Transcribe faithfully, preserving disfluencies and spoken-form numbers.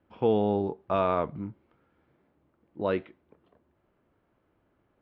whole um like